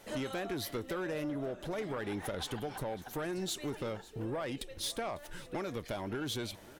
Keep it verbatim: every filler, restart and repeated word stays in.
The event is the third annual playwriting festival called Friends with the Right Stuff. One of the founders is